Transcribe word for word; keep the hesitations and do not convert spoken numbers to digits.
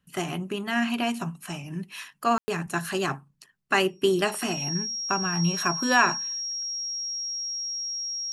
แสน ปีหน้าให้ได้ สองแสน ก็อยากจะขยับไปปีละ แสน ประมาณนี้ค่ะ เพื่อ